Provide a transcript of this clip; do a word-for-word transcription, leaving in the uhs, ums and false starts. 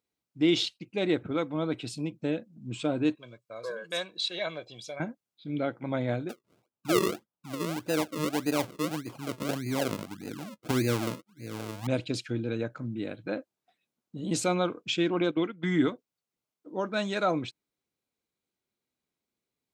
değişiklikler yapıyorlar. Buna da kesinlikle müsaade etmemek lazım. Evet. Ben şeyi anlatayım sana. Şimdi aklıma geldi. Bu, bizim bu tarafımızda bir haftanın dikinde falan bir yer vardı diyelim. Köylerle, e, merkez köylere yakın bir yerde. İnsanlar, şehir oraya doğru büyüyor. Oradan yer almış.